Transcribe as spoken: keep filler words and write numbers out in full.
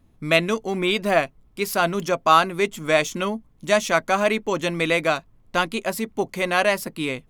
ਮੈਨੂੰ ਉਮੀਦ ਹੈ ਕਿ ਸਾਨੂੰ ਜਪਾਨ ਵਿੱਚ ਵੈਸ਼ਨੂ ਜਾਂ ਸ਼ਾਕਾਹਾਰੀ ਭੋਜਨ ਮਿਲੇਗਾ ਤਾਂ ਕਿ ਅਸੀਂ ਭੁੱਖੇ ਨਾ ਰਹਿ ਸਕੀਏ।